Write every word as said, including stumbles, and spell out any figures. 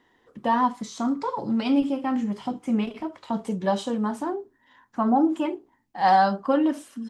بتاعها في الشنطة، وبما انك كده كده مش بتحطي ميك اب، بتحطي بلاشر مثلا، فممكن آه كل ف-